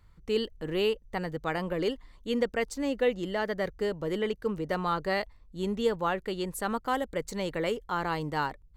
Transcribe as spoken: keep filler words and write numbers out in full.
தில் ரே தனது படங்களில் இந்தப் பிரச்சினைகள் இல்லாததற்கு பதிலளிக்கும் விதமாக இந்திய வாழ்க்கையின் சமகாலப் பிரச்சினைகளை ஆராய்ந்தார்.